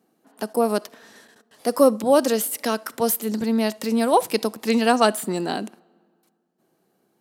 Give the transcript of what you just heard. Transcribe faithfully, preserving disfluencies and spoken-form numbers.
такой вот, такая бодрость, как после, например, тренировки, только тренироваться не надо.